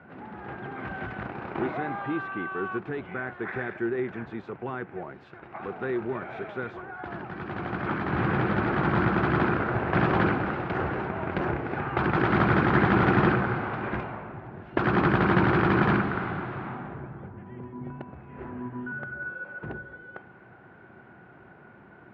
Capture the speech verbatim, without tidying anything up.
We sent peacekeepers to take back the captured agency supply points, but they weren't successful.